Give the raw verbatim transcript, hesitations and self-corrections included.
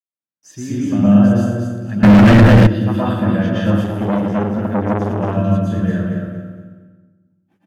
Ziel war es, eine einheitliche Fachgemeinschaft vor Ort zu werden.